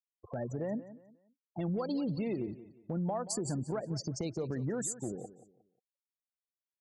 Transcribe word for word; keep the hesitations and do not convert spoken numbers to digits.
President? And what do you do when Marxism threatens to take over your school?